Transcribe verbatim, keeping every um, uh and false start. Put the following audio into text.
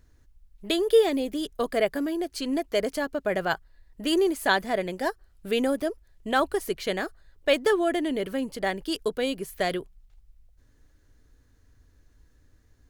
Dinghy అనేది ఒక రకమైన చిన్న తెరచాప పడవ, దీనిని సాధారణంగా వినోదం, నౌక శిక్షణ, పెద్ద ఓడను నిర్వహించడానికి ఉపయోగిస్తారు.